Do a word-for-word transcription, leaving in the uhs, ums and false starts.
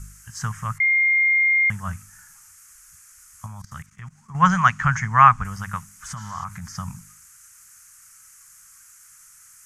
it's so fucking like almost like it, it wasn't like country rock, but it was like a some rock and some